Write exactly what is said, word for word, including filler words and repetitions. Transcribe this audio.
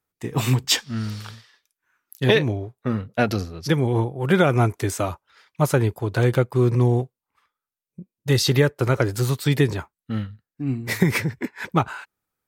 って思っちゃう。うん、いやでも、うん、あ、どうぞどうぞ。でも俺らなんてさ、まさにこう大学ので知り合った中でずっとついてんじゃん。うん。うん、まあ